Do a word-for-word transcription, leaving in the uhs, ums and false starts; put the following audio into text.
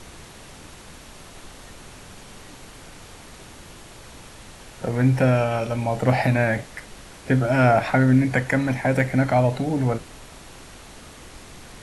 طب انت لما تروح هناك تبقى حابب ان انت تكمل حياتك هناك على طول ولا